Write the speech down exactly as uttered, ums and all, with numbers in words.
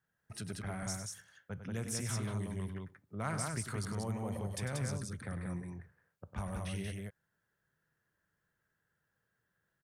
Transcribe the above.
to the past, but let's see how long it will last, because more and more hotels are becoming apparent here.